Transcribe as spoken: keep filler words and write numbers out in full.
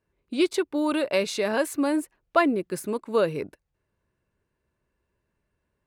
یہِ چھُ پوٗرٕ ایشیاہَس منٛز پننہِ قٕسمُک وٲحد۔